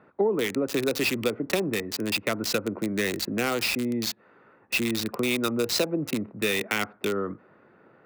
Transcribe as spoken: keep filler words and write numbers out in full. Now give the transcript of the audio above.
Or later, let's say let's say she bled for ten days, and then she counted seven clean days, and now she's she's clean on the seventeenth day after